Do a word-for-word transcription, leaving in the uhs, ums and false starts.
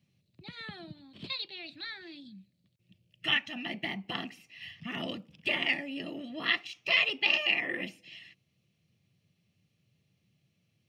No, Teddy Bear's mine. Got on my bed bugs. How dare you watch Teddy Bears?